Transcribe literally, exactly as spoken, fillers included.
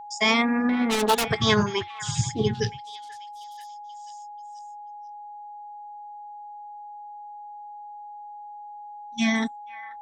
Sen dia dapetnya yang max gitu. Ya.